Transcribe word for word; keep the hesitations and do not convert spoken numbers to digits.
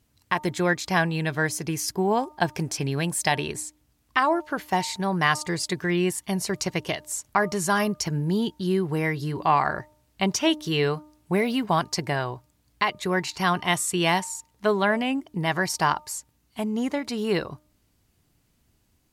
at the Georgetown University School of Continuing Studies. Our professional master's degrees and certificates are designed to meet you where you are and take you where you want to go. At Georgetown S C S, the learning never stops, and neither do you.